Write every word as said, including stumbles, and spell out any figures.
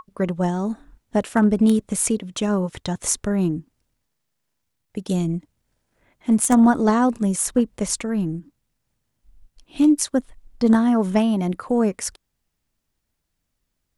Grid well, that from beneath the seat of Jove doth spring. Begin, and somewhat loudly sweep the string. Hence with denial vain and coy excuse,